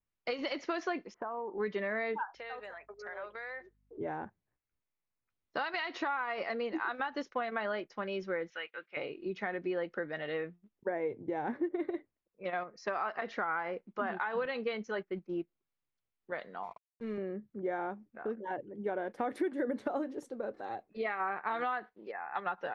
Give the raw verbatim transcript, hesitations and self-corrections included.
It's, it's supposed to like so regenerative and like turnover. Yeah. So I mean, I try. I mean, I'm at this point in my late twenties where it's like, okay, you try to be like preventative, Right. Yeah. you know. So I, I try, but I Mhm. wouldn't get into like the deep retinol Mm, yeah. Look stuff. at that. You gotta talk to a dermatologist about that. Yeah, I'm not. Yeah, I'm not the